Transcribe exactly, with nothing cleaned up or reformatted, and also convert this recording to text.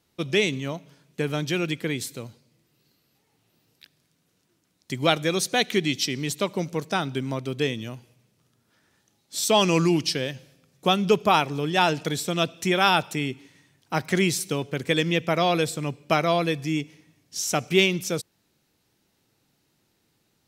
degno del Vangelo di Cristo? Ti guardi allo specchio e dici: mi sto comportando in modo degno? Sono luce? Quando parlo gli altri sono attirati a Cristo perché le mie parole sono parole di sapienza?